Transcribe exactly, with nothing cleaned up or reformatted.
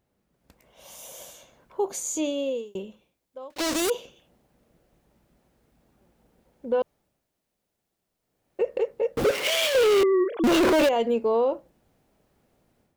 혹시 너구리? 너 너구리 아니고